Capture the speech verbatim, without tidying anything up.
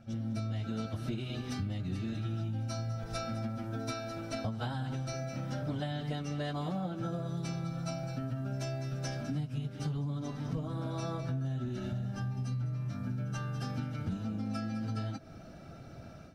Csend megöl a fény, megőrít. A vágyam a lelkembe marad, neki rohanok bab merő.